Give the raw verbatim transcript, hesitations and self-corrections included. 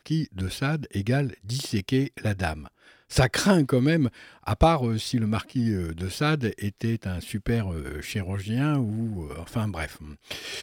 qui de Sade égale disséquer la dame. Ça craint quand même, à part euh, si le marquis euh, de Sade était un super euh, chirurgien ou... Euh, enfin bref.